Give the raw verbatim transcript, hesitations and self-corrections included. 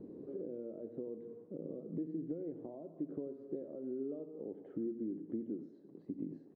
uh, I thought uh, this is very hard because there are a lot of tribute Beatles C Ds.